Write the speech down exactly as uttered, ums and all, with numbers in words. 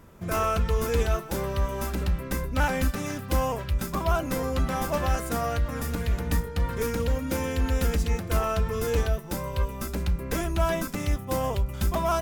Ntalo ya vona ninety-four vavanuna vavasati hi humile xitalo ya vona hi ninety-four.